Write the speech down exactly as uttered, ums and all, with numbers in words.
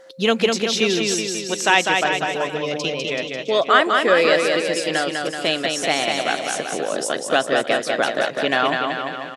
You don't get you don't to choose, choose what side you're fighting for when you're a teenager. Well, I'm, I'm curious because, you know, the famous saying about the Civil War is like brother against brother, you know?